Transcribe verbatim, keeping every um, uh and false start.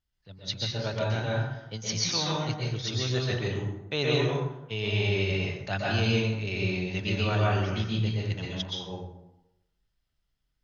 La música salvatina en sí son exclusivos de Perú, pero eh, también eh, debido a los límites que tenemos con